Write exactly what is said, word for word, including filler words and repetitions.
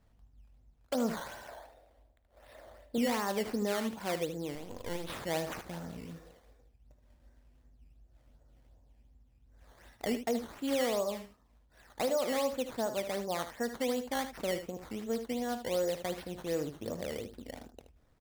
Ugh. Yeah, this numb part of me is just, um, I, I feel, I don't know if it's that, like, I want her to wake up, so I think she's waking up, or if I sincerely feel her waking up.